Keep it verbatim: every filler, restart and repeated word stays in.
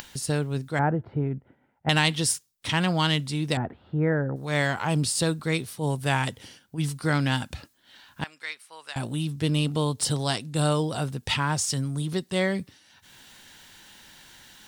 episode with gratitude. And I just kind of want to do that here, where I'm so grateful that we've grown up. I'm grateful that we've been able to let go of the past and leave it there.